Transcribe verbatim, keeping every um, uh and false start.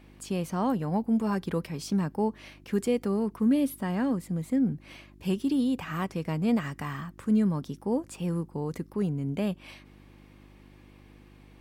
지에서 영어 공부하기로 결심하고 교재도 구매했어요. 웃음 웃음. 백 일이 다 돼가는 아가 분유 먹이고 재우고 듣고 있는데